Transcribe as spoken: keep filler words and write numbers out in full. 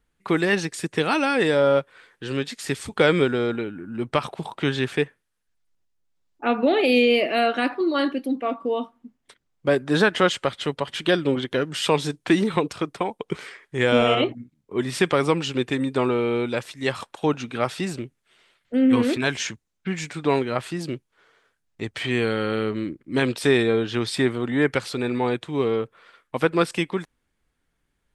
collège, et cetera là, et euh, je me dis que c'est fou quand même le, le, le parcours que j'ai fait. Ah bon? Et euh, raconte-moi un peu ton parcours. Bah déjà, tu vois, je suis parti au Portugal, donc j'ai quand même changé de pays entre-temps. Et euh, Ouais. au lycée, par exemple, je m'étais mis dans le, la filière pro du graphisme, et au Mhm. final, je suis plus du tout dans le graphisme. Et puis, euh, même, tu sais, euh, j'ai aussi évolué personnellement et tout. euh. En fait, moi, ce qui est cool,